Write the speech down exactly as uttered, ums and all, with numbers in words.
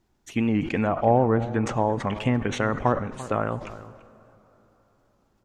It's unique in that all residence halls on campus are apartment style.